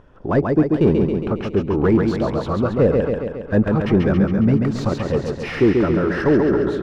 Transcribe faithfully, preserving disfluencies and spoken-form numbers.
Like the king touched the great stumps on the head, and touching them make such heads shake on their shoulders.